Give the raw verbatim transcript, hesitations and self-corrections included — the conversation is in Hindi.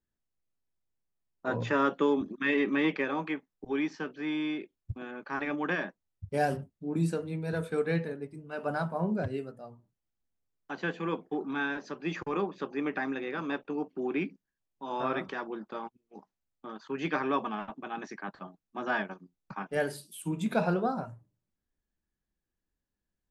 तो अच्छा, तो मैं मैं ये कह रहा हूँ कि पूरी सब्जी अ, खाने का मूड है। यार पूरी सब्जी मेरा फेवरेट है, लेकिन मैं बना पाऊंगा ये बताओ। अच्छा छोड़ो, पू- मैं सब्जी छोड़ो, सब्जी में टाइम लगेगा। मैं तुमको पूरी और हाँ। क्या बोलता हूँ, अ, सूजी का हलवा बना बनाने सिखाता हूँ, मजा आएगा तुम्हें खाने में। यार सूजी का हलवा।